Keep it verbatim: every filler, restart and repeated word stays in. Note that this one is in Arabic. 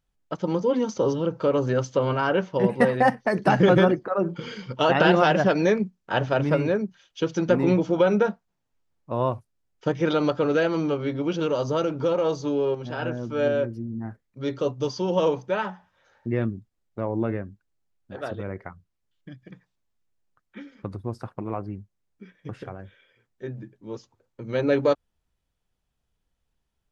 آه، طب ما تقول يا اسطى ازهار الكرز يا اسطى، ما انا عارفها والله دي. انت عارف ازهار الكرز؟ اه انت يعني ايه عارف عارفها واحده؟ منين؟ عارف عارفها منين؟ منين؟ شفت انت كونج منين؟ فو باندا؟ اه. فاكر لما كانوا دايما ما بيجيبوش غير ازهار الجرس ومش يا عارف ابن آه، الذين. بيقدسوها وبتاع. جامد. لا والله جامد. عيب احسبها عليك. لك يا عم. قد استغفر الله العظيم. خش عليا. ادي بص، بما انك بقى